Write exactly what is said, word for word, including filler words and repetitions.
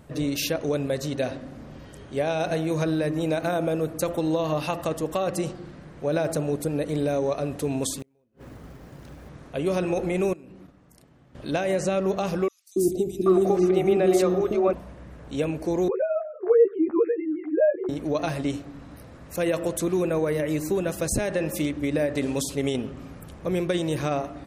شأوا مجيدا يا أيها الذين آمنوا اتقوا الله حق تقاته ولا تموتن إلا وأنتم مسلمون أيها المؤمنون لا يزال أهل الكفر من اليهود يمكرون ويكيدون للإسلام وأهله فيقتلون ويعيثون فسادا في بلاد المسلمين ومن بينها